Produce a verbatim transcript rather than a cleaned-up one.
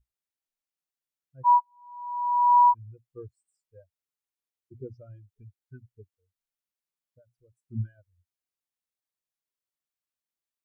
I in the first step, because I am contemptible. That's what's the matter.